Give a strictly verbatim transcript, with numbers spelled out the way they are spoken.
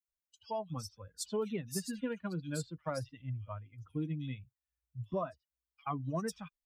twelve months later. So again, this is going to come as no surprise to anybody, including me. But I wanted to